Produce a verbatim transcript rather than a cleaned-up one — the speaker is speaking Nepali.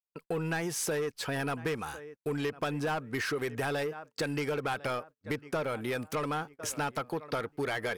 उन्नाइस सय छयानब्बेमा उनले पन्जाब विश्वविद्यालय चण्डीगढबाट वित्त र नियन्त्रणमा स्नातकोत्तर पुरा गरे।